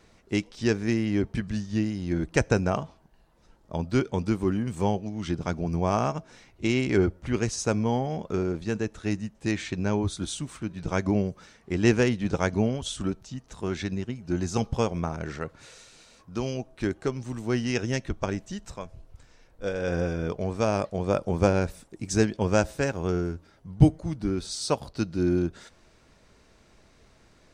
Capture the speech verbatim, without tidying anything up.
et qui avait publié euh, Katana en deux, en deux volumes, Vent Rouge et Dragon Noir, et euh, plus récemment euh, vient d'être réédité chez Naos Le Souffle du Dragon et L'éveil du Dragon sous le titre générique de Les Empereurs Mages. Donc, euh, comme vous le voyez, rien que par les titres, euh, on va, on va, on va, exam- on va faire euh, beaucoup de sortes de